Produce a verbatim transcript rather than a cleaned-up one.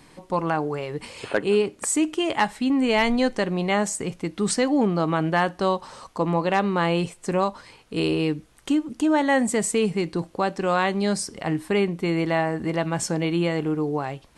por la web. Eh, sé que a fin de año terminás este, tu segundo mandato como gran maestro. Eh, ¿qué, ¿Qué balance haces de tus cuatro años al frente de la, de la masonería del Uruguay?